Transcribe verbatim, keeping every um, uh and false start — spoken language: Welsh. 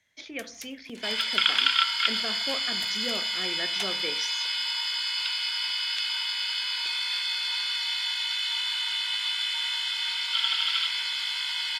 lluosi rhifau cyfan yn fath o adio ailadroddus.